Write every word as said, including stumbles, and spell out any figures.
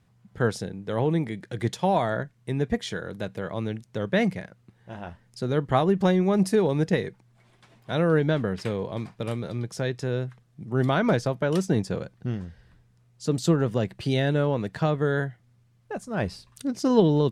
person. They're holding a, a guitar in the picture that they're on their, their Bandcamp. Uh-huh. So they're probably playing one too on the tape. I don't remember, so I'm but I'm I'm excited to remind myself by listening to it. Hmm. Some sort of like piano on the cover. That's nice. It's a little little